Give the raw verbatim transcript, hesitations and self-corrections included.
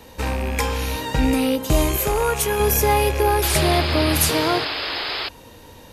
每天付出最多却不求